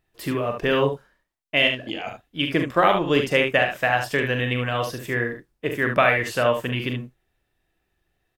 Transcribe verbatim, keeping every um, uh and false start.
to uphill. And yeah, you can probably take that faster than anyone else if you're if you're by yourself, and you can